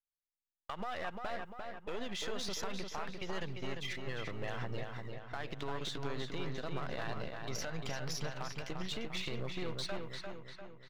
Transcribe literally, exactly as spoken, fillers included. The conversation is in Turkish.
Ama ya ben, ben öyle bir şey olsa sanki fark ederim diye düşünüyorum ya hani, hani belki doğrusu böyle değildir ama yani insanın kendisine fark edebileceği bir şey mi yoksa